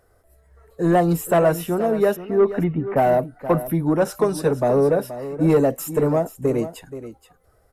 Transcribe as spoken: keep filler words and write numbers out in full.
La instalación había sido criticada por figuras conservadoras y de la extrema derecha.